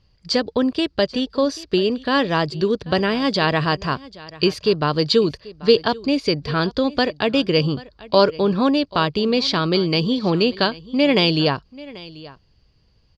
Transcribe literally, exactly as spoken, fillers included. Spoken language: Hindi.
जब उनके पति को स्पेन का राजदूत बनाया जा रहा था। इसके बावजूद वे अपने सिद्धांतों पर अडिग रहीं और उन्होंने पार्टी में शामिल नहीं होने का निर्णय लिया।